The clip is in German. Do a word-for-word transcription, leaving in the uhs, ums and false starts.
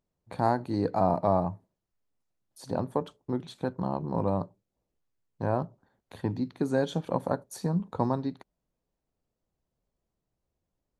K G A A. Willst du die Antwortmöglichkeiten haben, oder? Ja. Kreditgesellschaft auf Aktien, Kommandit.